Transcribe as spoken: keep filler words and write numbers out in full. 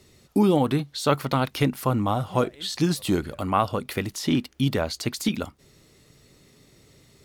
Udover det, så er Kvadrat kendt for en meget høj slidstyrke og en meget høj kvalitet i deres tekstiler.